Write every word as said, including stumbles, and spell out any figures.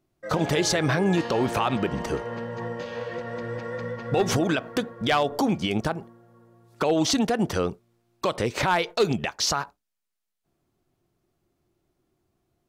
Không thể xem hắn như tội phạm bình thường. Bổn phủ lập tức vào cung diện thánh, cầu xin thánh thượng có thể khai ân đặc xá.